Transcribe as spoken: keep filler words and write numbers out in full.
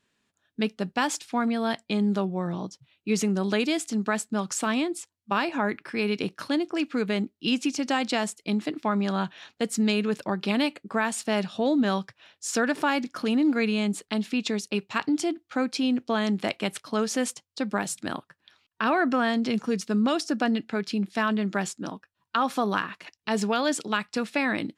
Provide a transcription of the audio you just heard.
Make the best formula in the world. Using the latest in breast milk science, ByHeart created a clinically proven, easy-to-digest infant formula that's made with organic, grass-fed whole milk, certified clean ingredients, and features a patented protein blend that gets closest to breast milk. Our blend includes the most abundant protein found in breast milk, alpha-lac, as well as lactoferrin,